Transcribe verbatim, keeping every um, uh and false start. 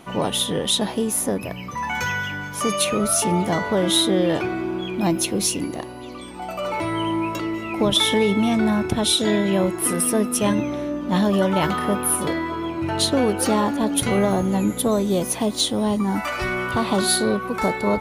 果实是黑色的，是球形的或者是卵球形的。果实里面呢，它是有紫色浆，然后有两颗籽。赤五加它除了能做野菜之外呢，它还是不可多